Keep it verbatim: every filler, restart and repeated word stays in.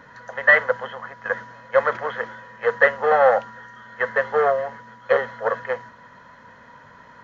A mí nadie me puso Hitler. Yo me puse, yo tengo, yo tengo un el porqué.